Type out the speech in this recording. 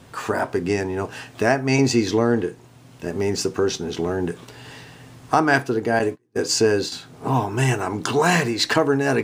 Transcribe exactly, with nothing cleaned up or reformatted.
crap again, you know. That means he's learned it. That means the person has learned it. I'm after the guy that says, oh man, I'm glad he's covering that